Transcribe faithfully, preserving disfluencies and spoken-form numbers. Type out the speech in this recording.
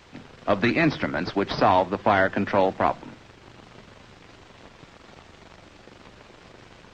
of the instruments which solve the fire control problem.